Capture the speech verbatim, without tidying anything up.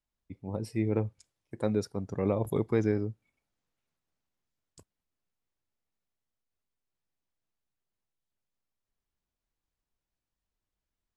¿Y cómo así, bro? ¿Qué tan descontrolado fue pues eso?